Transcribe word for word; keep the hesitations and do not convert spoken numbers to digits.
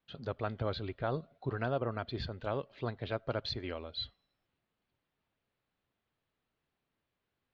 De planta basilical, coronada per un absis central flanquejat per absidioles.